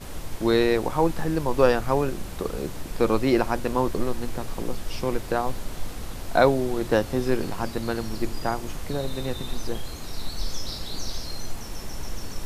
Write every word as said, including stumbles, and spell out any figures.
و- وحاول تحل الموضوع، يعني حاول ت- تراضيه لحد ما، وتقول له ان انت هتخلص في الشغل بتاعه، او تعتذر لحد ما للمدير بتاعك، وشوف كده الدنيا هتمشي ازاي.